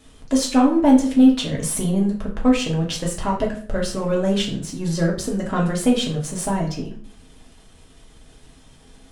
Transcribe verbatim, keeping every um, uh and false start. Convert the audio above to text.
The strong bent of nature is seen in the proportion which this topic of personal relations usurps in the conversation of society.